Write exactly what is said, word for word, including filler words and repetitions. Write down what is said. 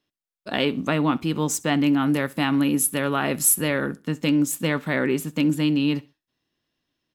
I, I want people spending on their families, their lives, their, the things, their priorities, the things they need.